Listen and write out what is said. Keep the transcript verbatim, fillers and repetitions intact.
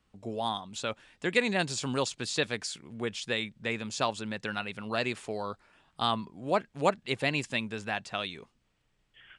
Guam. So they're getting down to some real specifics, which they, they themselves admit they're not even ready for. Um, what, what, if anything, does that tell you?